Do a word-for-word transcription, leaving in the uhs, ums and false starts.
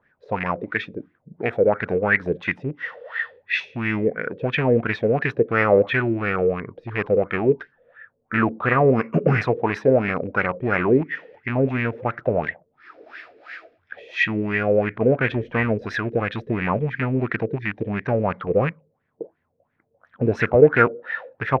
somatică și de efectua câteva exerciții. Și ceea ce m-a impresionat este că acel psihoterapeut lucrau sau foloseau în terapia lui imagini fractale. Și au ipărut pe acești oameni cu se lucră aceste imagini și mi-am urât că totuși îi trimiteau la tură, dar se pare că, de fapt,